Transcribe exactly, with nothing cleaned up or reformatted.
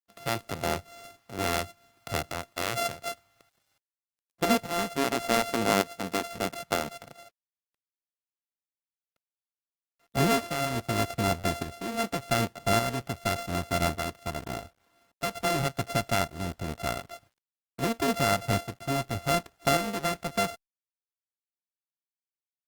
capable will purpose process. Could you please do the fancy work and get to the expansion? Understanding the selection of business, we want to thank quality professionals that are right for the role. That's why you have to check out LinkedIn Jobs. LinkedIn Jobs has the tool to help find the right professional.